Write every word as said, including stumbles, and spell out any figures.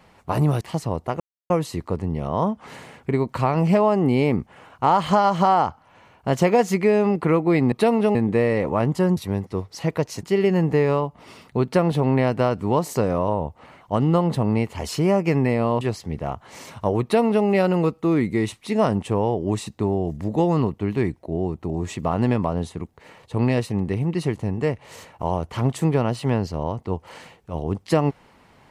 많이 타서 따가울 수 있거든요. 그리고 강혜원님, 아하하. 아, 제가 지금 그러고 있는 옷장 정리인데 완전 지면 또 살갗이 찔리는데요. 옷장 정리하다 누웠어요. 언능 정리 다시 해야겠네요. 하셨습니다. 아, 옷장 정리하는 것도 이게 쉽지가 않죠. 옷이 또 무거운 옷들도 있고 또 옷이 많으면 많을수록 정리하시는데 힘드실 텐데 어, 당 충전하시면서 또 어, 옷장